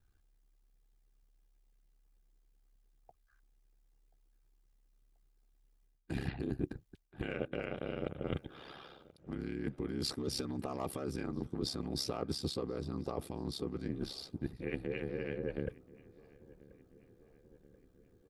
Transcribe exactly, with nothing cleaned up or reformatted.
E por isso que você não está lá fazendo, porque você não sabe, se soubesse, não estava falando sobre isso.